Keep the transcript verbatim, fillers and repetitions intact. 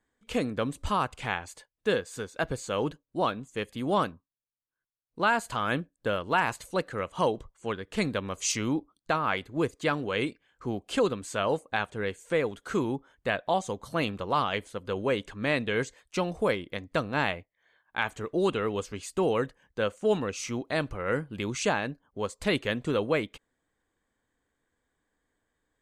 Kingdoms Podcast. This is episode one fifty-one. Last time, the last flicker of hope for the Kingdom of Shu died with Jiang Wei, who killed himself after a failed coup that also claimed the lives of the Wei commanders Zhong Hui and Deng Ai. After order was restored, the former Shu emperor Liu Shan was taken to the Wei